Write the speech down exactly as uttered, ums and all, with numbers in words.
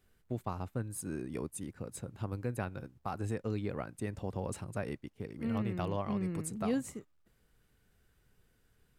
不法分子有机可乘，他们更加能把这些恶意的软件偷偷的藏在 A P K 里面，嗯、然后你 download， 然后你不知道。嗯、尤其